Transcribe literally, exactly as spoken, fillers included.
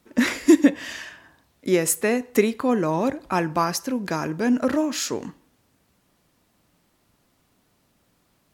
Este tricolor albastru, galben, roșu.